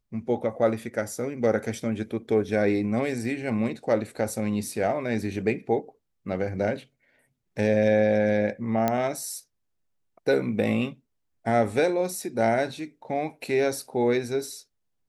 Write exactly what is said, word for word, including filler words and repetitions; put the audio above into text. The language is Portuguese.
um pouco a qualificação, embora a questão de tutor de A I não exija muito qualificação inicial, né? Exige bem pouco, na verdade. É, mas também a velocidade com que as coisas